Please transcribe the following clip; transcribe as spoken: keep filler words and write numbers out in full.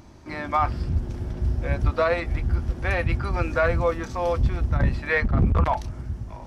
ます。えーと、大陸米陸軍第五輸送中隊司令官との